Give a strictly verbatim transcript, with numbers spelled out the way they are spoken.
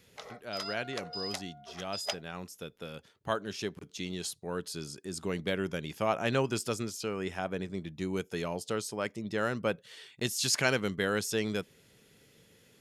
Uh, Randy Ambrosie just announced that the partnership with Genius Sports is is going better than he thought. I know this doesn't necessarily have anything to do with the All-Stars selecting Darren, but it's just kind of embarrassing that